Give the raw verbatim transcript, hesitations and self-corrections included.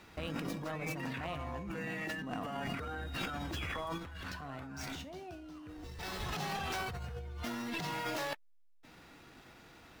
bank as well as a man. Well, times change.